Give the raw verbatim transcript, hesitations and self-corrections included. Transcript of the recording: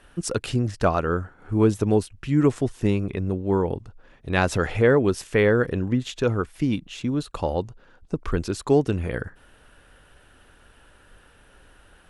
Once a king's daughter, who was the most beautiful thing in the world, and as her hair was fair and reached to her feet, she was called the Princess Goldenhair.